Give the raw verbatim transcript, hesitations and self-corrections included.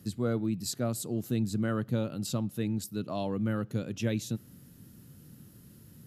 This is where we discuss all things America and some things that are America adjacent.